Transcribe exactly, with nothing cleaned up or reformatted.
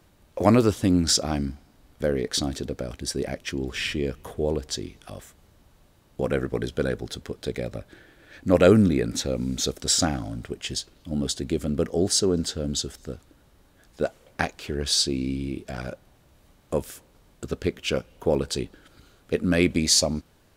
One of the things I'm very excited about is the actual sheer quality of what everybody's been able to put together, not only in terms of the sound, which is almost a given, but also in terms of the the accuracy uh, of the picture quality. It may be some